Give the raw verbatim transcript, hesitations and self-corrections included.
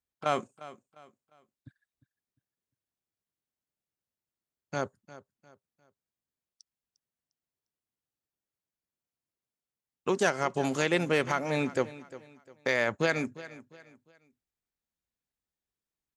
ครับครับครับครับครับครับครับครับรู้จักครับผมเคยเล่นไปพักหนึ่งแต่แต่เพื่อน